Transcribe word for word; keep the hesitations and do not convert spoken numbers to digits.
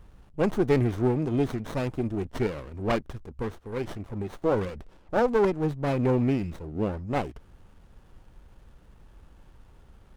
Once within his room, the lizard sank into a chair and wiped the perspiration from his forehead, although it was by no means a warm night.